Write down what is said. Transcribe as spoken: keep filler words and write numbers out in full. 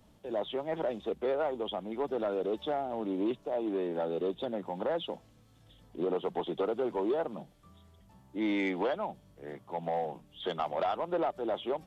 La acción Efraín Cepeda y los amigos de la derecha uribista y de la derecha en el Congreso y de los opositores del gobierno. Y bueno, eh, como se enamoraron de la apelación,